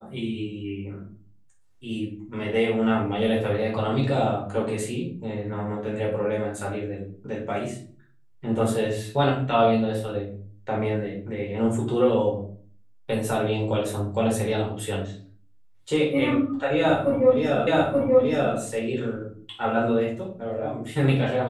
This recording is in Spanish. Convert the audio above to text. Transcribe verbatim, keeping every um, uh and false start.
y, y me dé una mayor estabilidad económica, creo que sí, eh, no, no tendría problema en salir del, del país. Entonces, bueno, estaba viendo eso de también de, de en un futuro pensar bien cuáles son, cuáles serían las opciones. Che, eh, me Mira, qué gustaría, me gustaría, curioso. me gustaría seguir hablando de esto, la verdad, mi carrera